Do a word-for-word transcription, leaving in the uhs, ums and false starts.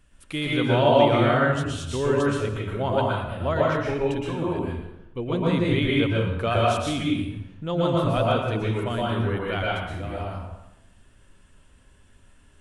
gave them all the arms and stores that they could want, and a large boat to go in. But when they bade them Godspeed, no one thought that they would find their way back to the isle.